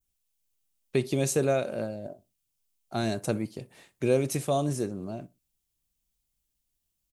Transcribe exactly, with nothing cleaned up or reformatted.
Peki mesela e, aynen tabii ki. Gravity falan izledin mi?